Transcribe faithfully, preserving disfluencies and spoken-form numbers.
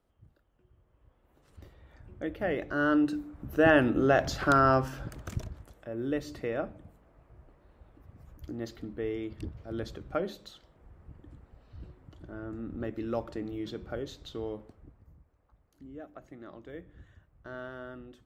Okay, and then let's have a list here, and this can be a list of posts, um, maybe logged in user posts, or yep, I think that'll do. And